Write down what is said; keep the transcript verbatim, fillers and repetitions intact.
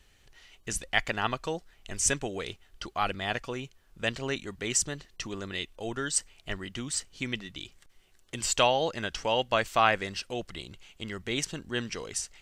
is the economical and simple way to automatically ventilate your basement to eliminate odors and reduce humidity. Install in a twelve by five inch opening in your basement rim joist